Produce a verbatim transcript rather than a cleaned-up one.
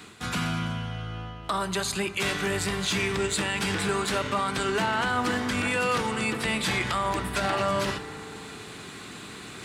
Unjustly imprisoned, she was hanging close up on the line when the only thing she owned fell off.